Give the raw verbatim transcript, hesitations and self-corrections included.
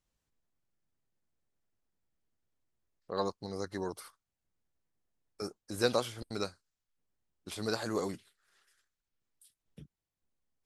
غلط، منى زكي برضه. ازاي انت عارف الفيلم ده؟ الفيلم ده حلو قوي.